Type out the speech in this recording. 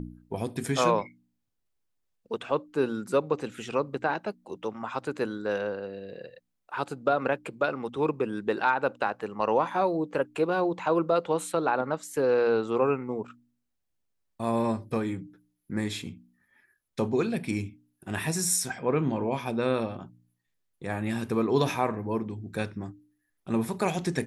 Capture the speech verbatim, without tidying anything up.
واحط فيشر. اه، وتحط تظبط الفشرات بتاعتك، وتقوم حاطط ال حاطط بقى مركب بقى الموتور بال... بالقاعدة بتاعت المروحة، وتركبها وتحاول بقى توصل على نفس زرار النور. اه طيب ماشي. طب بقول لك ايه، انا حاسس حوار المروحة ده يعني هتبقى الأوضة حر برضه وكاتمة. انا بفكر احط